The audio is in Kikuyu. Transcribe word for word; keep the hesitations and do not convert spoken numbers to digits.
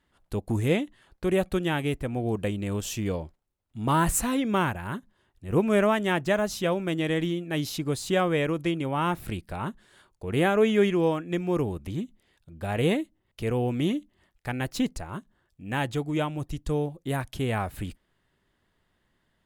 tũkuhĩ tũrĩa tũnyagĩte mũgũnda-inĩ ũcio. Maasai Mara nĩ rumwe rwa nyanjara cia ũmenyereri na icigo cia werũ thĩinĩ wa Afrika kũrĩa rũiyũirwo nĩ mũrũthi, ngarĩ, kĩrũmi kana cheetah na njogu ya mũtitũ ya Kĩafrika.